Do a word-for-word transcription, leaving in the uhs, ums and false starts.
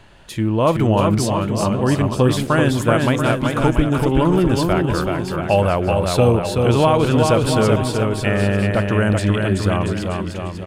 to loved to ones, loved ones um, or even close or friends, close friends that might not be coping with the loneliness factor, factor all that well. So, so there's a lot within this episode, and Doctor Ramsey is um,